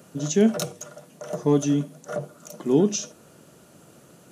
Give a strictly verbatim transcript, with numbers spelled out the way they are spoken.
Widzicie? Wchodzi klucz.